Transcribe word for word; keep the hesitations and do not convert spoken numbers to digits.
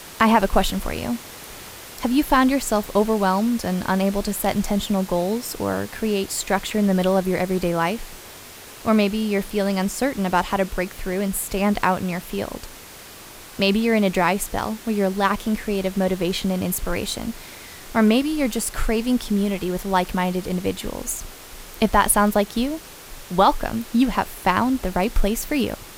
I have a question for you. Have you found yourself overwhelmed and unable to set intentional goals or create structure in the middle of your everyday life? Or maybe you're feeling uncertain about how to break through and stand out in your field. Maybe you're in a dry spell where you're lacking creative motivation and inspiration. Or maybe you're just craving community with like-minded individuals. If that sounds like you, welcome. You have found the right place for you.